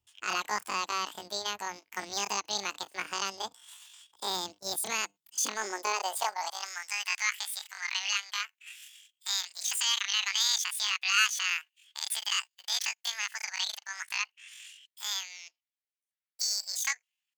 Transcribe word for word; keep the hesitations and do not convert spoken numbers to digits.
a la costa de acá de Argentina con, con mi otra prima, que es más grande, eh, y encima llama un montón la atención porque tiene un montón de tatuajes y es como re blanca, eh, y yo salía a caminar con ella, así a la playa, etcétera. De hecho tengo una foto por aquí que te puedo mostrar, eh, y, y yo